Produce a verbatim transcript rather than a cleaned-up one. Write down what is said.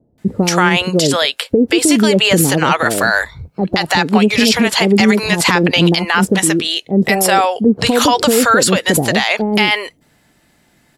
trying to, like, basically be a stenographer. At that point, you're just trying to type everything that's happening and not miss a beat. And so they called the first witness today, and